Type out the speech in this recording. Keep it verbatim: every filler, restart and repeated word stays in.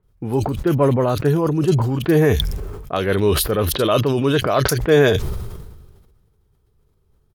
وہ کتے بڑبڑاتے ہیں اور مجھے گھورتے ہیں۔ اگر میں اس طرف چلا تو وہ مجھے کاٹ سکتے ہیں۔